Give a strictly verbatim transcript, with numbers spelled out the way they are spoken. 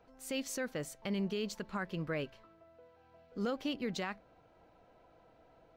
safe surface and engage the parking brake. Locate your jack